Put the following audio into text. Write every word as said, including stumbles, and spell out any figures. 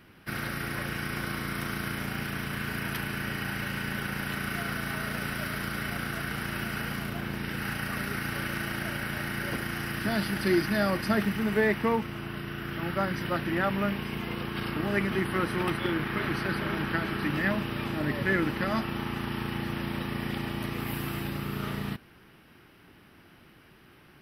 Casualty is now taken from the vehicle and we'll go into the back of the ambulance. So what they can do first of all is do a quick assessment on the casualty now, now they're clear of the car.